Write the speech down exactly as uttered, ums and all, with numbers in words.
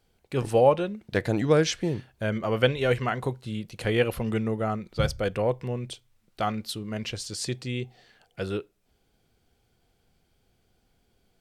geworden. Der kann überall spielen. Ähm, aber wenn ihr euch mal anguckt, die, die Karriere von Gündogan, sei es bei Dortmund, dann zu Manchester City, also